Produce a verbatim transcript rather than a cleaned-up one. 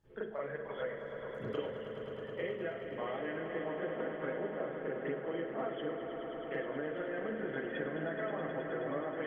Prepárese por ahí. Dos. Ella va a tener que contestar preguntas en tiempo y espacio que no necesariamente se hicieron en la cámara porque uno la